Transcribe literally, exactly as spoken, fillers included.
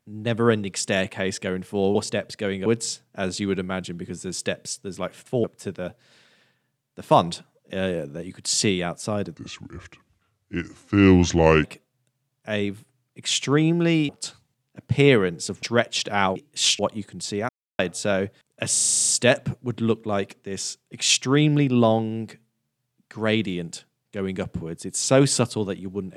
never-ending staircase going forward, or steps going upwards, as you would imagine, because there's steps, there's like four up to the the fund uh, that you could see outside of this rift. It feels like a extremely appearance of stretched out what you can see outside. So a step would look like this extremely long gradient going upwards. It's so subtle that you wouldn't